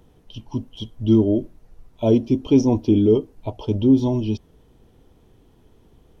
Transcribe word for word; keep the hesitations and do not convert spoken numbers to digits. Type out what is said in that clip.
qui coûte d'euros, a été présenté le après deux ans de gestation.